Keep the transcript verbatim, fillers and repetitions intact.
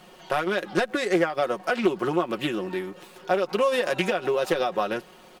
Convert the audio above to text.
ဒါပေမဲ့လက်တွေ့အရာကတော့အဲ့လိုဘယ်လိုမှမပြည့်စုံသေးဘူးအဲ့တော့သူတို့ရဲ့အဓိကလိုအပ်ချက်ကဘာလဲ